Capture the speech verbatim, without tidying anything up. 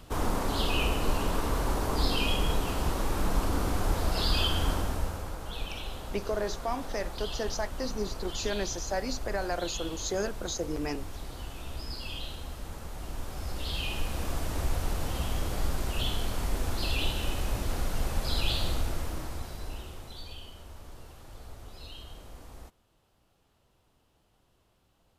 Li correspon fer tots els actes d'instrucció necessaris per a la resolució del procediment.